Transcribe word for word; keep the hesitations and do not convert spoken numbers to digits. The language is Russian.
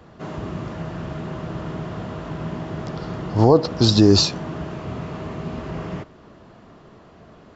вот здесь